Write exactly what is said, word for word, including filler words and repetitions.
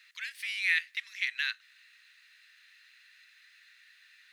กูเล่นฟรีไงที่มึงเห็นน่ะ